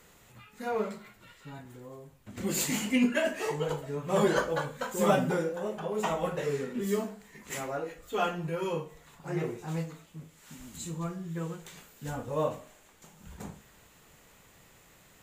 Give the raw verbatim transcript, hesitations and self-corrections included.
Siapa? Suwando. Pusing. Suwando. Mau ya? Suwando. Mau sama ndek yo. Iya. Awal Suwando. Ayo wis. Amin. Suwando. Nah, kok.